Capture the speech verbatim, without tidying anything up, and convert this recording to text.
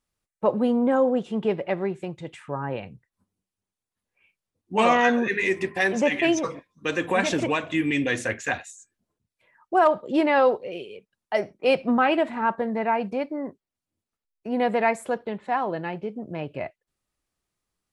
but we know we can give everything to trying. Well, and I mean, it depends. The thing, so, but the question the, is, what do you mean by success? Well, you know, it, it might have happened that I didn't, you know, that I slipped and fell and I didn't make it.